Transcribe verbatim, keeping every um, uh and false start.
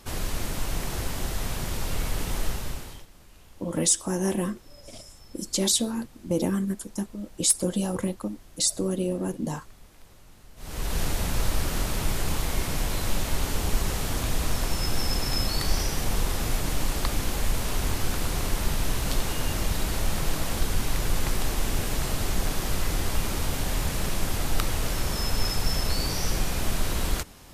Urrezko adarra, itsasoak bereganatutako historia aurreko estuario bat da.